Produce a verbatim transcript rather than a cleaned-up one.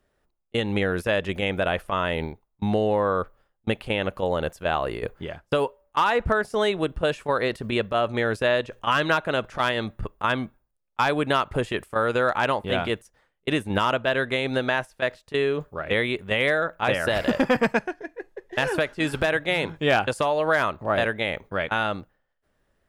in Mirror's Edge, a game that I find more mechanical in its value. Yeah. So I personally would push for it to be above Mirror's Edge. I'm not going to try and pu- I'm I would not push it further. I don't think yeah. it's it is not a better game than Mass Effect two. Right. There you there, there. I said it. Mass Effect two is a better game. Yeah. Just all around right. better game. Right. Um